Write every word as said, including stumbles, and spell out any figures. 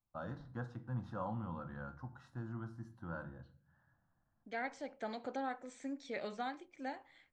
Hayır, gerçekten işe almıyorlar ya. Çok iş tecrübesi istiyor her yer. Gerçekten o kadar haklısın ki özellikle